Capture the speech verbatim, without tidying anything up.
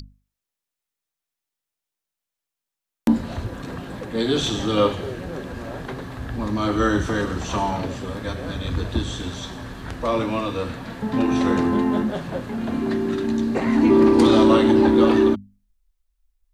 Okay, this is uh, one of my very favorite songs. I got many, but this is probably one of the most favorite. Well, I like it because